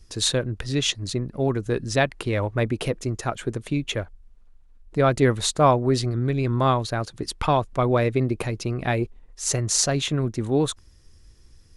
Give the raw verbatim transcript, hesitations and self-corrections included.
to certain positions in order that Zadkiel may be kept in touch with the future. The idea of a star whizzing a million miles out of its path by way of indicating a sensational divorce